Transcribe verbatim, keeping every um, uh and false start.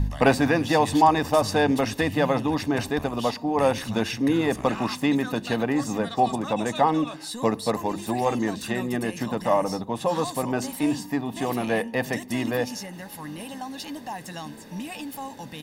Presidenti Osmani tha se mbështetja vazhdueshme e Shteteve të Bashkuara është dëshmi e përkushtimit të qeverisë dhe popullit amerikan për të përforcuar mirëqenien e qytetarëve të Kosovës përmes institucioneve efektive.